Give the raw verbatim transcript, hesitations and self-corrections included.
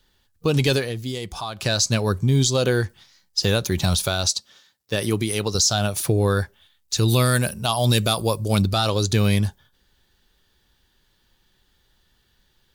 putting together a V A Podcast Network newsletter, say that three times fast, that you'll be able to sign up for to learn not only about what Born the Battle is doing,